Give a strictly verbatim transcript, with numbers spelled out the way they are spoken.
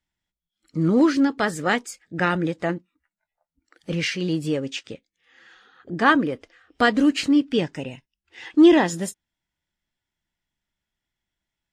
«Нужно позвать Гамлета», — решили девочки. Гамлет — подручный пекаря. Не раз до